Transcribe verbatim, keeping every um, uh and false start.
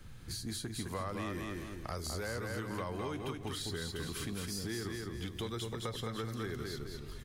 Isso equivale a zero vírgula oito por cento do financeiro de todas as exportações brasileiras.